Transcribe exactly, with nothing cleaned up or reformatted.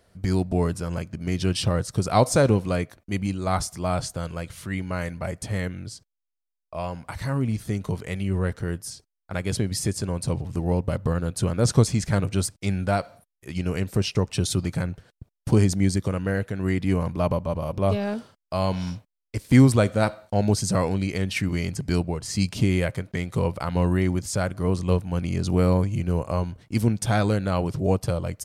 billboards and like the major charts, because outside of like maybe Last Last and like Free Mind by Thames, um, I can't really think of any records. And I guess maybe Sitting on Top of the World by Burna too. And that's because he's kind of just in that, you know, infrastructure so they can put his music on American radio and blah, blah, blah, blah, blah. Yeah. Um, it feels like that almost is our only entryway into Billboard. C K, I can think of Amore with Sad Girls Love Money as well. You know, um, even Tyler now with Water, like